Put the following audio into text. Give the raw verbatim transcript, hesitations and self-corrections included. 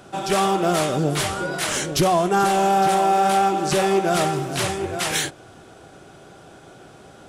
جانم جانم زینب